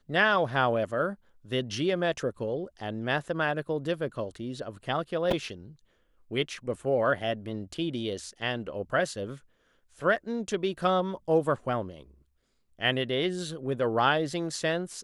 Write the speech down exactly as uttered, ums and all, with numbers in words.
Now, however, the geometrical and mathematical difficulties of calculation, which before had been tedious and oppressive, threatened to become overwhelming, and it is with a rising sense